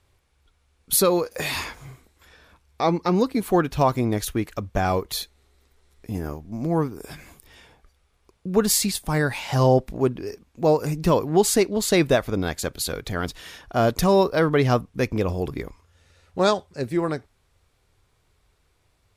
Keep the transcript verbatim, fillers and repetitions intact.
So I'm I'm looking forward to talking next week about, you know, more. Would a ceasefire help? Would well, we'll say we'll save that for the next episode. Terrence, uh, tell everybody how they can get a hold of you. Well, if you want to